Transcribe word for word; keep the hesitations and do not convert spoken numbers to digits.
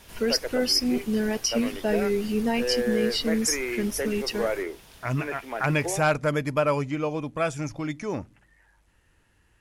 First-person narrative by United Nations Translator. Αν, ανεξάρτητα με την παραγωγή λόγω του πράσινου σκουλικιού.